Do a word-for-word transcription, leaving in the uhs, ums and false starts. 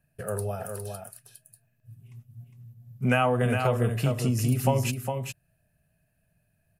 or left. Or left. Now we're going to cover P T Z function. function.